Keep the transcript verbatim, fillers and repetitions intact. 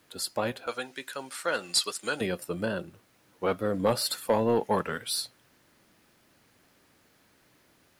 Despite having become friends with many of the men, Weber must follow orders.